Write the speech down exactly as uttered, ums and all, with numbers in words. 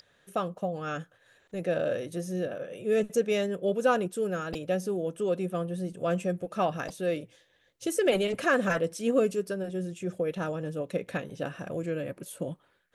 放空啊。那个就是、呃、因为这边我不知道你住哪里，但是我住的地方就是完全不靠海，所以其实每年看海的机会就真的就是去回台湾的时候可以看一下海，我觉得也不错。